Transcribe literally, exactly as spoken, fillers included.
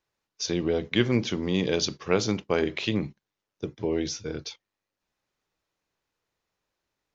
"They were given to me as a present by a king," the boy said.